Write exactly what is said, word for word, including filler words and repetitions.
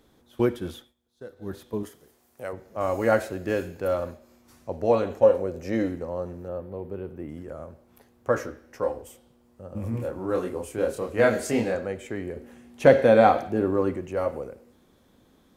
switch is set where it's supposed to be. Yeah, uh, we actually did um, a boiling point with Jude on a little bit of the uh, pressure controls uh, mm-hmm. that really goes through that. So if you haven't seen that, make sure you check that out. Did a really good job with it.